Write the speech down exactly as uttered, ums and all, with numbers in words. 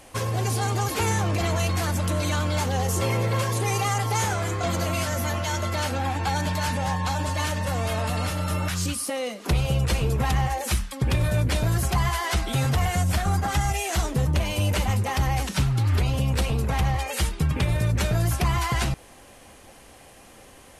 When the sun goes down, gonna wake up for two young lovers. Straight out of town, over the hills and undercover, undercover, undercover. She said, green, green grass, blue, blue sky. You had somebody on the day that I died. Green, green grass, blue, blue sky.